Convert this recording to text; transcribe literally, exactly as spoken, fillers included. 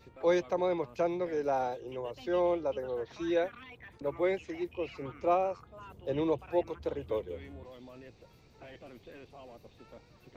Hoy estamos demostrando que la innovación, la tecnología no pueden seguir concentradas en unos pocos territorios.